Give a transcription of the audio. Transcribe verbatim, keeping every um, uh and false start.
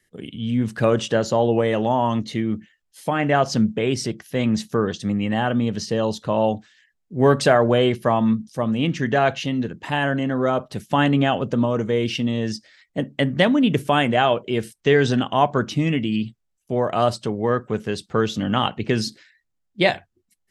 you've coached us all the way along to find out some basic things first. I mean, the anatomy of a sales call works our way from, from the introduction to the pattern interrupt to finding out what the motivation is. And, and then we need to find out if there's an opportunity for us to work with this person or not. Because, yeah,